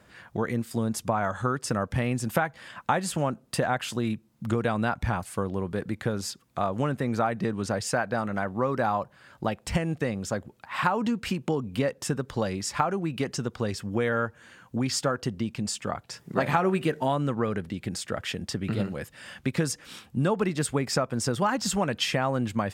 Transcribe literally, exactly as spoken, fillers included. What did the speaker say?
We're influenced by our hurts and our pains. In fact, I just want to actually go down that path for a little bit, because uh, one of the things I did was I sat down and I wrote out like ten things. Like, how do people get to the place? How do we get to the place where we start to deconstruct? Right. Like, how do we get on the road of deconstruction to begin mm-hmm. with? Because nobody just wakes up and says, well, I just want to challenge my